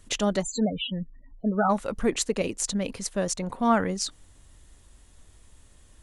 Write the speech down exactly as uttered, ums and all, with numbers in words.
reached our destination, and Ralph approached the gates to make his first inquiries.